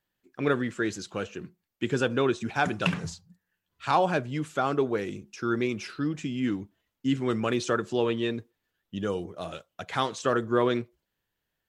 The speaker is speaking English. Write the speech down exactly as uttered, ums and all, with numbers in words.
I'm going to rephrase this question because I've noticed you haven't done this. How have you found a way to remain true to you even when money started flowing in, you know, uh, accounts started growing?